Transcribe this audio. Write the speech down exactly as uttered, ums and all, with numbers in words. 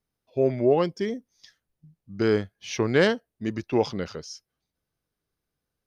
Home Warranty בשונה מביטוח נכס.